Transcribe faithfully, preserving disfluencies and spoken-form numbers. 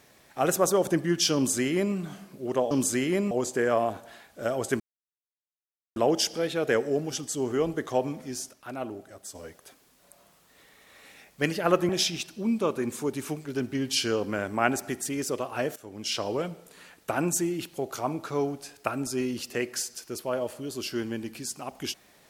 Alles, was wir auf dem Bildschirm sehen oder sehen aus, der, äh, aus dem Lautsprecher der Ohrmuschel zu hören bekommen, ist analog erzeugt. Wenn ich allerdings eine Schicht unter den, die funkelnden Bildschirme meines P Cs oder iPhones schaue, dann sehe ich Programmcode, dann sehe ich Text. Das war ja auch früher so schön, wenn die Kisten abgestellt